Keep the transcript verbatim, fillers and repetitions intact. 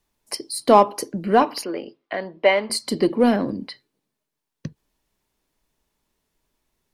stopped abruptly and bent to the ground.